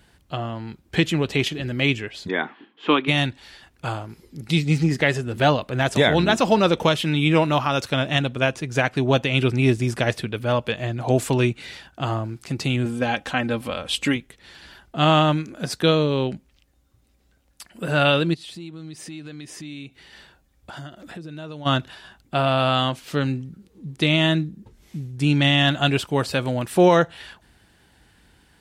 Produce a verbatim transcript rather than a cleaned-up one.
um, pitching rotation in the majors. Yeah. So again, um, these, these guys to develop, and that's a yeah. whole, that's a whole nother question. You don't know how that's going to end up, but that's exactly what the Angels need, is these guys to develop it and hopefully um, continue that kind of uh, streak. Um, let's go. Uh, let me see. Let me see. Let me see. Uh, here's another one uh, from Dan D-Man underscore seven one four.